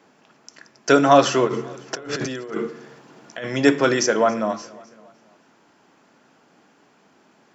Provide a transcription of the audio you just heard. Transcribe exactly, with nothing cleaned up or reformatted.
Turnhouse Road, Turf City Road, and Mediapolis at One North.